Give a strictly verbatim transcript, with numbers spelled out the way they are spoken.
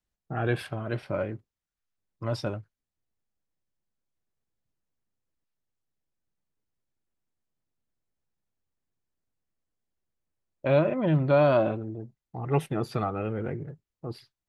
عارفها عارفها ايوه. مثلا. آه، امينيم ده اللي عرفني اصلا على اغاني الاجنبي اصلا.